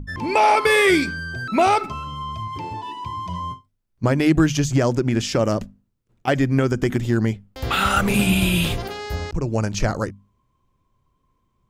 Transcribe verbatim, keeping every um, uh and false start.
Mommy! Mom? My neighbors just yelled at me to shut up. I didn't know that they could hear me. Mommy! Put a one in chat right.